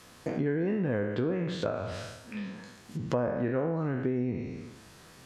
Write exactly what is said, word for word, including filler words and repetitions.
you're in there doing stuff, but you don't want to be